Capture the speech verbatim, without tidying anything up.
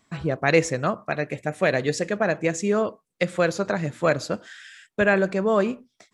magia, parece, ¿no? Para el que está afuera. Yo sé que para ti ha sido esfuerzo tras esfuerzo, pero a lo que voy